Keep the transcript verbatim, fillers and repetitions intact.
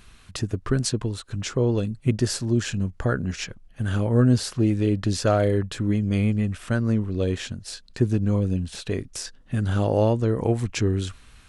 to the principles controlling a dissolution of partnership, and how earnestly they desired to remain in friendly relations to the northern states, and how all their overtures